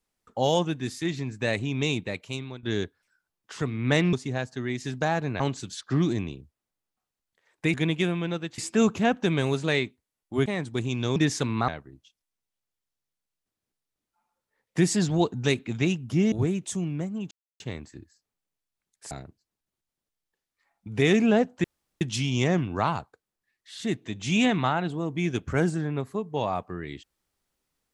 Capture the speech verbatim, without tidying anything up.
all the decisions that he made that came under tremendous, he has to raise his bat an ounce of scrutiny. They're going to give him another chance. Still kept him and was like, we're fans, but he knows this amount average. This is what, like, they give way too many chances. They let the G M rock. Shit, the G M might as well be the president of football operations.